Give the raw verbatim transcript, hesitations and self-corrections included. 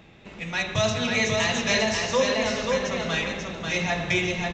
In my personal case, as well as so many other friends of mine, they have been